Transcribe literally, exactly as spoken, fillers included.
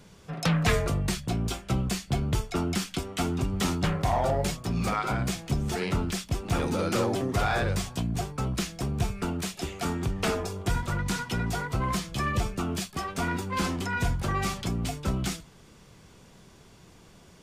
All my friends know the low rider.